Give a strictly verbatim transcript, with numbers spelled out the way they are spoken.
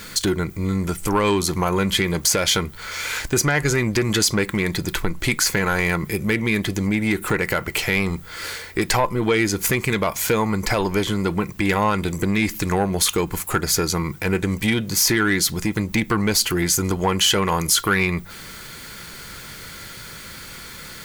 student and in the throes of my lynching obsession. This magazine didn't just make me into the Twin Peaks fan I am, it made me into the media critic I became. It taught me ways of thinking about film and television that went beyond and beneath the normal scope of criticism, and it imbued the series with even deeper mysteries than the ones shown on screen.